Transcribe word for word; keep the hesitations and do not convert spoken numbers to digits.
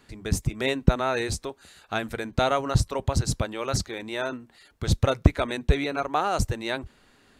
sin vestimenta, nada de esto, a enfrentar a unas tropas españolas que venían pues prácticamente bien armadas, tenían